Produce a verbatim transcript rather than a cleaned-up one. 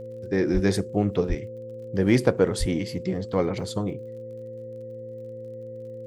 de, desde ese punto de, de vista, pero sí, sí tienes toda la razón y